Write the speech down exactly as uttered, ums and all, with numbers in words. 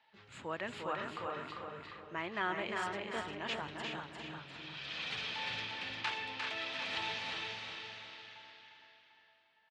Vor den Vorhang. Mein Name ist Verena Schwarzer.